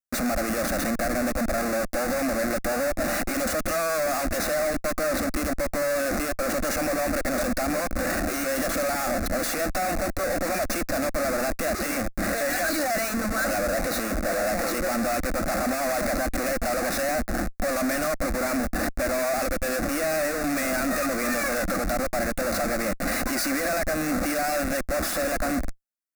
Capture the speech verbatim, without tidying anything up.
son maravillosas, se encargan de comprarlo todo, moverlo todo, y nosotros, aunque sea un poco sentir un poco decir, pero nosotros somos los hombres que nos sentamos y ellas son las sientan un poco, un poco machistas, ¿no? Pero la verdad es que así. Eh, ayudaréis, ¿no? La verdad que sí, la verdad que sí, cuando hay que cortar jamón o hay que hacer chuleta o lo que sea, por lo menos procuramos. Pero a lo que te decía es un meante moviendo todo esto, cortarlo para que todo salga bien. Y si viera la cantidad de cosas, la cantidad